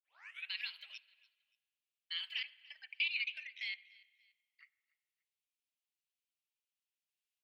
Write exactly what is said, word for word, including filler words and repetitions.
بعمله على طول على طول.